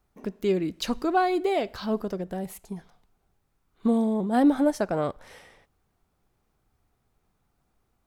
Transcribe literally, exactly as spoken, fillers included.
っていうより直売で買うことが大好きなの。もう前も話したかな。